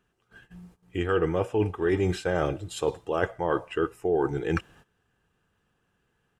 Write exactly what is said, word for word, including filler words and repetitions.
He heard a muffled, grating sound and saw the black mark jerk forward and into